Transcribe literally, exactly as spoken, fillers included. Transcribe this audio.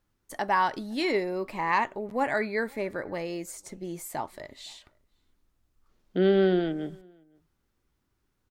about you, Kat. What are your favorite ways to be selfish? Mm.